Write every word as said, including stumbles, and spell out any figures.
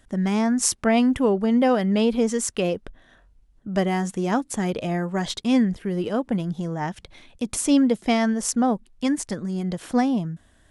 The man sprang to a window and made his escape, but as the outside air rushed in through the opening he left, it seemed to fan the smoke instantly into flame.